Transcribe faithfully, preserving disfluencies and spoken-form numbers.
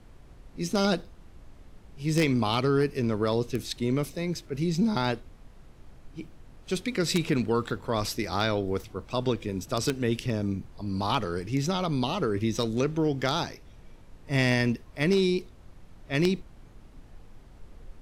he's not, he's a moderate in the relative scheme of things, but he's not, he, just because he can work across the aisle with Republicans doesn't make him a moderate. He's not a moderate. He's a liberal guy. And any, any